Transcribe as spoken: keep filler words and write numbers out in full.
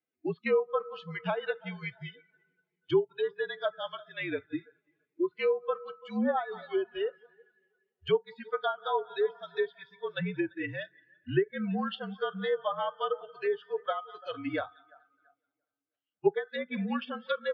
उसके ऊपर कुछ मिठाई रखी हुई थी जो उपदेश देने का सामर्थ्य नहीं रखती, उसके ऊपर कुछ चूहे आए हुए थे जो किसी प्रकार का उपदेश संदेश किसी को नहीं देते हैं, लेकिन मूल शंकर ने वहां पर उपदेश को प्राप्त कर लिया। वो कहते हैं कि मूल शंकर ने